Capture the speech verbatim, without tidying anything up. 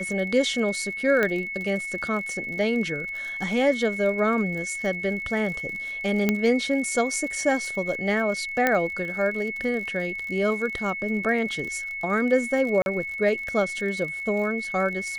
As an additional security against the constant danger, a hedge of the rhamnus had been planted, an invention so successful that now a sparrow could hardly penetrate the overtopping branches, armed as they were with great clusters of thorns hard as